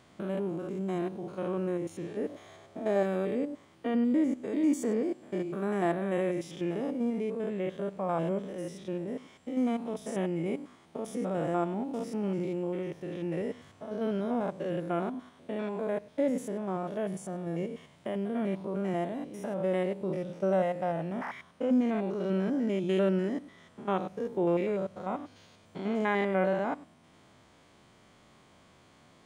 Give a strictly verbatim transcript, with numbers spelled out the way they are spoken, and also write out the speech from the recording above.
ഞാൻ കുക്കറൊന്ന് വെച്ചിട്ട് ഒരു രണ്ട് ഒരു വിസിൽ കഴിക്കുന്ന നേരം വരെ വെച്ചിട്ടുണ്ട്. ഇതിലേക്ക് ഒരു ലിറ്റർ പാലും വെച്ചിട്ടുണ്ട്. ഞാൻ കുറച്ച് അണ്ടി, കുറച്ച് ബദാമും കുറച്ച് മുന്തിരിയും കൂടി ഇട്ടിട്ടുണ്ട്. അതൊന്ന് വറുത്തെടുക്കണം. നമുക്ക് ഒറ്റ വിസിൽ മാത്രം അടിച്ചാൽ മതി. രണ്ട് മണിക്കൂർ നേരം സവോളയിൽ കുതിർത്തതായ കാരണം പിന്നെ നമുക്കൊന്ന് നെയ്യിലൊന്ന് വറുത്ത് കോരി വെക്കാം. ഞാനിവിടെ